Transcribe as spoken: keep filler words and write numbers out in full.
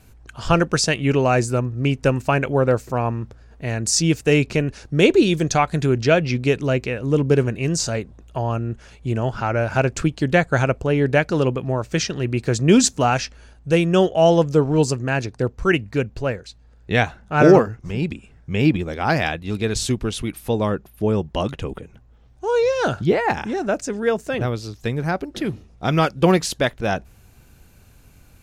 one hundred percent utilize them, meet them, find out where they're from, and see if they can, maybe even talking to a judge, you get like a little bit of an insight on, you know, how to how to tweak your deck or how to play your deck a little bit more efficiently, because newsflash, they know all of the rules of Magic. They're pretty good players. Yeah. I don't or know. maybe, maybe like I had, you'll get a super sweet full art foil bug token. Oh yeah. Yeah. Yeah, that's a real thing. That was a thing that happened too. I'm not, don't expect that